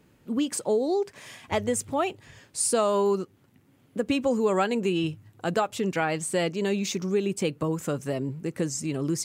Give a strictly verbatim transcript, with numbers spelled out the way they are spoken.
weeks old at this point. So the people who are running the adoption drive said, you know, you should really take both of them because, you know, Lucy